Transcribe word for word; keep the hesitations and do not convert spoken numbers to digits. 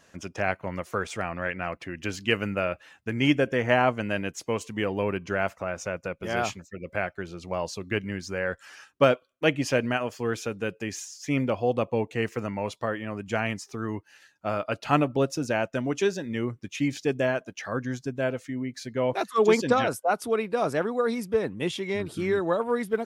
to tackle in the first round right now too, just given the the need that they have, and then it's supposed to be a loaded draft class at that position yeah. for the Packers as well. So good news there. But like you said, Matt LaFleur said that they seem to hold up okay for the most part. You know, the Giants threw uh, a ton of blitzes at them, which isn't new. The Chiefs did that. The Chargers did that a few weeks ago. That's what just Wink does. Gen- That's what he does everywhere he's been. Michigan, mm-hmm. here, wherever he's been a